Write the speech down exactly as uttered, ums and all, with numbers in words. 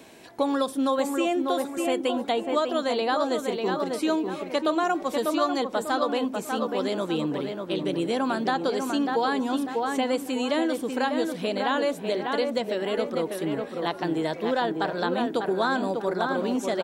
con los novecientos setenta y cuatro delegados de circunscripción que tomaron posesión el pasado veinticinco de noviembre. El venidero mandato de cinco años se decidirá en los sufragios generales del tres de febrero próximo. La candidatura al Parlamento cubano por la provincia de